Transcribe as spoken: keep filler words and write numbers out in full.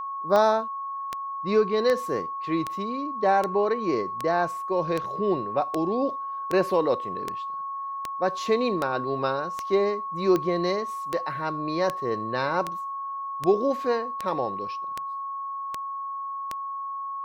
و دیوگنس کریتی درباره دستگاه خون و عروق رسالاتی نوشتند و چنین معلوم است که دیوگنس به اهمیت نبض وقوف تمام داشته است.